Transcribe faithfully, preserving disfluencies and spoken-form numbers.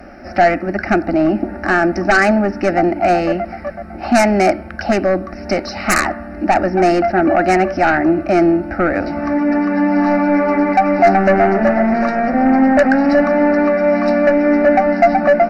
Started with a company. Um, design was given a hand-knit cable stitch hat that was made from organic yarn in Peru.